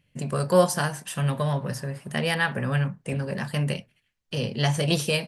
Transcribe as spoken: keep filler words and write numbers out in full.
tipo de cosas. Yo no como porque soy vegetariana, pero bueno, entiendo que la gente eh, las elige